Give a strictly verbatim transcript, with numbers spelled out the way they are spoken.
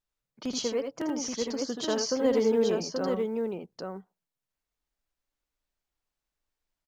Ricevette un discreto successo nel Regno Unito.